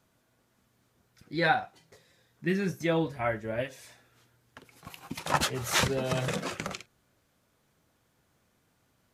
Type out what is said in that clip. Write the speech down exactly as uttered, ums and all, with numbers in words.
yeah, this is the old hard drive. It's uh,